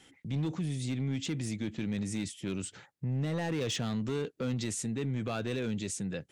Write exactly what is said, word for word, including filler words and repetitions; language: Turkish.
bin dokuz yüz yirmi üçe bizi götürmenizi istiyoruz. Neler yaşandı öncesinde, mübadele öncesinde?